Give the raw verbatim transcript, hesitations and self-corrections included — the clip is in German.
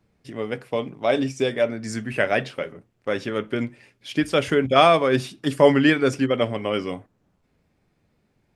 ich immer weg von, weil ich sehr gerne diese Bücher reinschreibe. Weil ich jemand bin, steht zwar schön da, aber ich, ich formuliere das lieber nochmal neu so.